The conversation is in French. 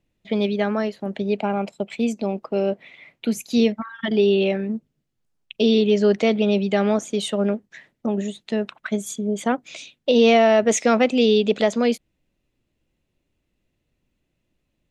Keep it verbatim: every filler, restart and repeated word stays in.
Bien évidemment, ils sont payés par l'entreprise. Donc, euh, tout ce qui est vol et, euh, et les hôtels, bien évidemment, c'est sur nous. Donc, juste euh, pour préciser ça. Et euh, parce qu'en fait, les déplacements, ils